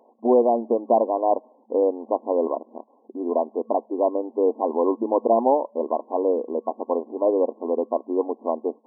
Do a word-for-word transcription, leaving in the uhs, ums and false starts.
pueda intentar ganar en casa del Barça. Y durante prácticamente, salvo el último tramo, el Barça le, le pasa por encima y debe resolver el partido mucho antes